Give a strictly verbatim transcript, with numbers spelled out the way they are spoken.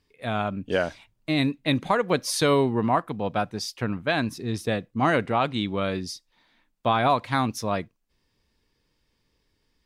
Um, yeah. And and part of what's so remarkable about this turn of events is that Mario Draghi was, by all accounts, like